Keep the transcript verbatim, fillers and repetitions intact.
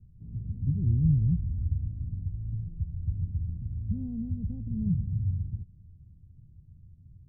Is it leaving again? No, I'm not on the top anymore.